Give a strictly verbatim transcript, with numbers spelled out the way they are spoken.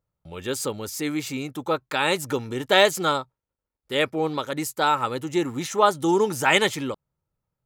म्हज्या समस्येविशीं तुका कांयच गंभीरतायच ना, तें पळोवन म्हाका दिसता हांवें तुजेर विश्वास दवरूंक जायनाशिल्लो.